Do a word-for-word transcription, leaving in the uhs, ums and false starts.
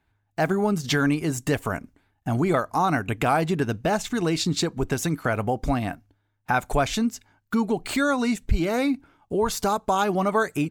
Everyone's journey is different, and we are honored to guide you to the best relationship with this incredible plant. Have questions? Google Curaleaf P A or stop by one of our eight